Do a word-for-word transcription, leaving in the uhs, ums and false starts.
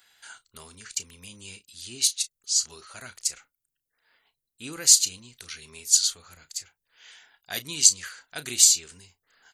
но у них, тем не менее, есть свой характер. И у растений тоже имеется свой характер. Одни из них агрессивны,